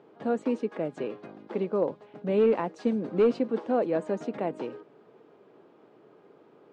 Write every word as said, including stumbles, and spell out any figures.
세 시까지, 그리고 매일 아침 네 시부터 여섯 시까지.